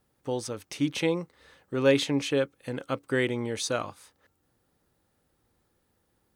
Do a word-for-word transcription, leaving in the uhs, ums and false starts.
of teaching, relationship, and upgrading yourself.